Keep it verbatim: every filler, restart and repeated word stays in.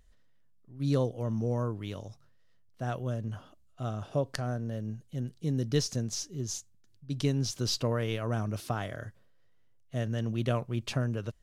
real or more real. That when uh, Håkon and in in the distance is begins the story around a fire, and then we don't return to the